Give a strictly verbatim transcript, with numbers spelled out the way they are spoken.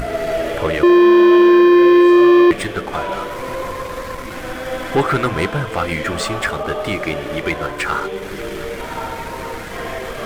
朋友，真的快了，我可能没办法语重心长地递给你一杯暖茶，